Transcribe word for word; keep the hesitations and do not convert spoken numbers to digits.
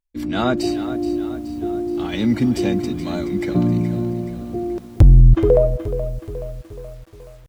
If not, I am content in my own company.